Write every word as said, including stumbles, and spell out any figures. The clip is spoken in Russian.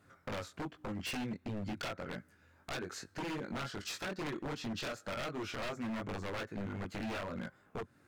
растут ончейн-индикаторы. Алекс, ты наших читателей очень часто радуешь разными образовательными материалами. Вот